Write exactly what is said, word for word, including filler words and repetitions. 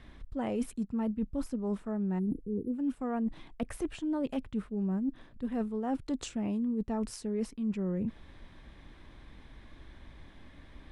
place, it might be possible for a man, or even for an exceptionally active woman, to have left the train without serious injury.